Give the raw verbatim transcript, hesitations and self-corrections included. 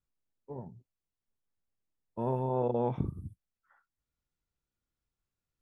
うん。ああ、